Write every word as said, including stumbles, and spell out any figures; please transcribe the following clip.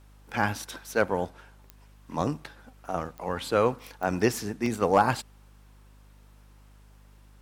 past several months or, or so. Um, this is, these are the last